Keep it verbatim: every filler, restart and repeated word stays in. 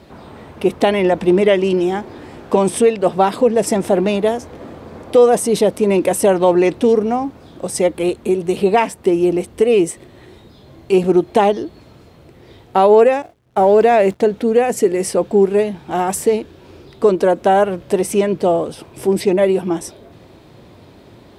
que están en la primera línea, con sueldos bajos las enfermeras, todas ellas tienen que hacer doble turno, o sea que el desgaste y el estrés es brutal. Ahora, ahora a esta altura se les ocurre a A C E contratar trescientos funcionarios más.